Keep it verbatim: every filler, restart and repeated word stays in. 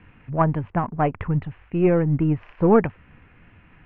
One does not like to interfere in these sort of